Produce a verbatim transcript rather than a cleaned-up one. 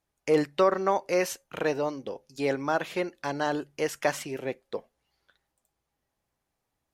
El torno es redondo y el margen anal es casi recto.